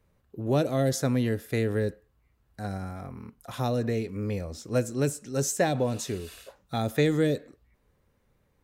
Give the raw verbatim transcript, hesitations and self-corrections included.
What are some of your favorite um, holiday meals? Let's let's let's tab on to uh, favorite